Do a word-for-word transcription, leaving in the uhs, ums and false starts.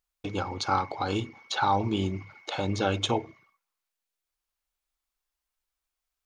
油炸鬼炒麵艇仔粥